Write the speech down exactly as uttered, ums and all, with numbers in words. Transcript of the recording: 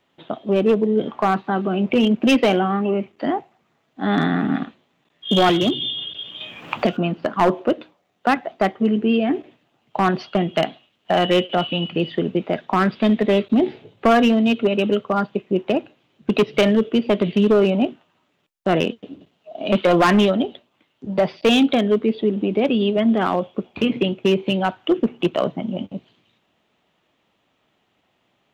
So variable costs are going to increase along with the uh, volume, that means the output, but that will be a constant uh, rate of increase will be there. Constant rate means per unit variable cost, if we take, if it is ten rupees at a zero unit, sorry, at a one unit, the same ten rupees will be there even the output is increasing up to fifty thousand units.